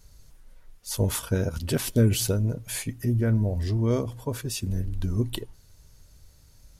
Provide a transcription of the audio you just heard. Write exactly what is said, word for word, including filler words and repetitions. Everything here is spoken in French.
Son frère Jeff Nelson fut également joueur professionnel de hockey.